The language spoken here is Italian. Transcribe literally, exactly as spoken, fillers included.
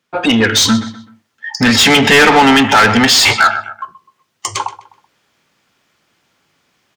Pierce, nel cimitero monumentale di Messina.